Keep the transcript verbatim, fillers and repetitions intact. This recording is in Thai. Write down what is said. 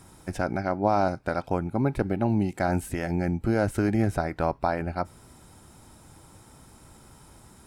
ชัดนะครับว่าแต่ละคนก็ไม่จำเป็นต้องมีการเสียเงินเพื่อซื้อที่จะใส่ต่อไปนะครับ